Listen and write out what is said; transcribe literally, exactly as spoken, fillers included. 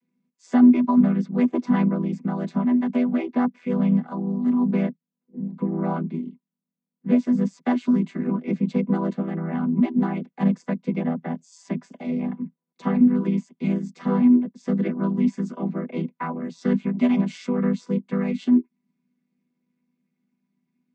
Some people notice with the time-release melatonin that they wake up feeling a little bit groggy. This is especially true if you take melatonin around midnight and expect to get up at six a m Timed release is timed so that it releases over eight hours. So if you're getting a shorter sleep duration,